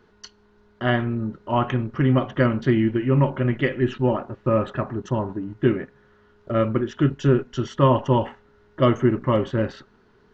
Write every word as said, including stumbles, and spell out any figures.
and I can pretty much guarantee you that you're not going to get this right the first couple of times that you do it. Um, but it's good to, to start off, go through the process,